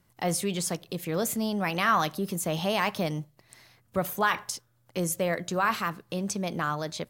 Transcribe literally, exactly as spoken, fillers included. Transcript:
as we just like, if you're listening right now, like you can say, hey, I can reflect, is there, do I have intimate knowledge of